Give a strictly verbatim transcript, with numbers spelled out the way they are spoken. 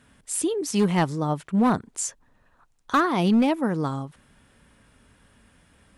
Seems you have loved once. I never love.